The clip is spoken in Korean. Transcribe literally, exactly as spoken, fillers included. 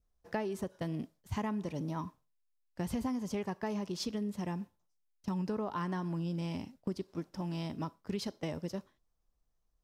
가까이 있었던 사람들은요. 그러니까 세상에서 제일 가까이 하기 싫은 사람 정도로 아나 무인의 고집불통에 막 그러셨대요. 그죠?